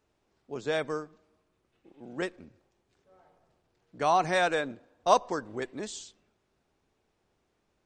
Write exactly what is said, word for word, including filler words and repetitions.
was ever written. God had an upward witness,